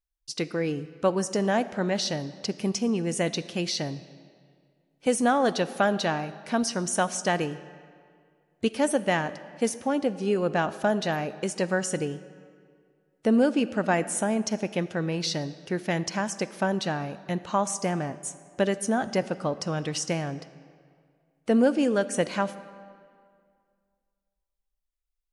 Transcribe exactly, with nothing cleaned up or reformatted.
degree, but was denied permission to continue his education. His knowledge of fungi comes from self-study. Because of that, his point of view about fungi is diversity. The movie provides scientific information through Fantastic Fungi and Paul Stamets, but it's not difficult to understand. The movie looks at how